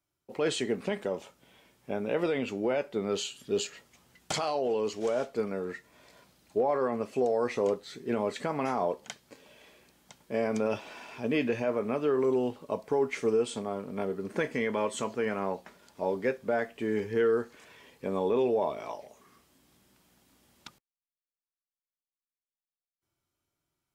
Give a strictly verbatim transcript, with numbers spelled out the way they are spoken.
place you can think of, and everything's wet, and this this towel is wet, and there's water on the floor, so it's you know it's coming out, and uh, I need to have another little approach for this, and, I, and I've been thinking about something, and I'll I'll get back to you here in a little while.